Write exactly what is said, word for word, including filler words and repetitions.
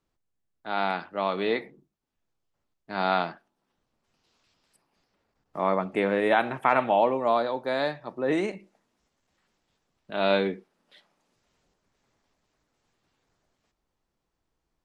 À rồi biết. À rồi bằng Kiều thì anh fan hâm mộ luôn rồi, ok hợp lý. Ừ